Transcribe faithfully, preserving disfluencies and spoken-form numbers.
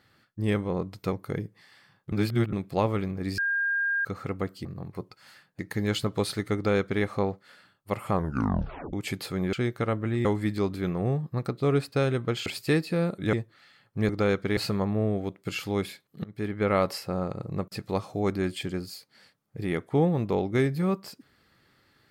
не было до толкай. То есть люди ну, плавали на резинках рыбаки. Ну, вот. И, конечно, после, когда я приехал в Архангельск учиться в университете корабли, я увидел Двину, на которой стояли большие университеты. Я... Мне, когда я приехал самому, вот пришлось перебираться на теплоходе через реку, он долго идет.